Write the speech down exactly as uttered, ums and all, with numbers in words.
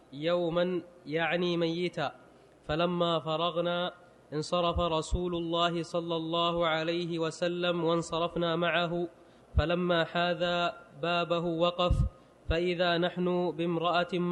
يوما يعني ميتا، فلما فرغنا انصرف رسول الله صلى الله عليه وسلم وانصرفنا معه، فلما حاذى بابه وقف، فإذا نحن بامرأة